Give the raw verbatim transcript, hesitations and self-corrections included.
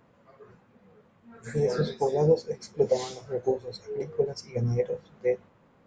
De sus poblados explotaban los recursos agrícolas y ganaderos de